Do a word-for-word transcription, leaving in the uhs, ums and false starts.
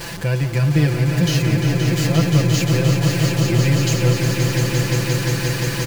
גלי, גם בימים קשים, בפרט במשבר, בימי משבר.